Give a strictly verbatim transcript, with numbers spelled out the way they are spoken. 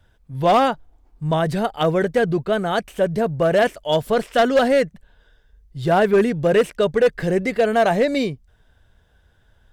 वा! माझ्या आवडत्या दुकानात सध्या बऱ्याच ऑफर्स चालू आहेत. यावेळी बरेच कपडे खरेदी करणार आहे मी.